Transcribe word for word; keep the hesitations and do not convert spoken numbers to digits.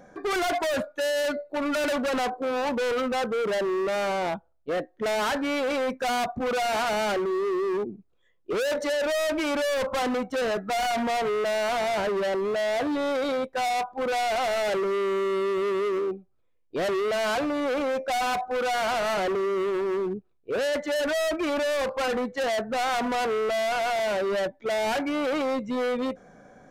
కులకొస్తే కుండలుగల కూడొందదురన్నా ఎట్లాగి కాపురాలు ఏ చెరోగిరో పని చేద్దామన్నా ఎల్లాలి కాపురాలు ఎల్లాలి కాపురాలు ఏ చెరోగిరో పడి చేద్దామన్నా ఎట్లాగి జీవిత